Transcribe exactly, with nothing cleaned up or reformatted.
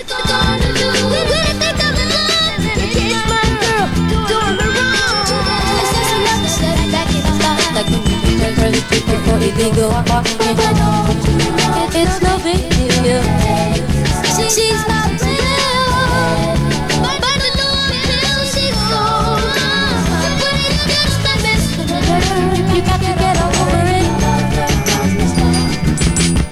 Illegal walking, it's no big deal. She's not real, but the door till she's sold. But it's just a mystery. You got to get over it.